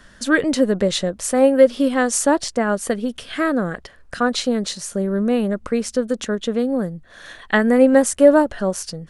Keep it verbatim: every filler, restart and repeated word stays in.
has written to the bishop saying that he has such doubts that he cannot conscientiously remain a priest of the Church of England, and that he must give up Helston.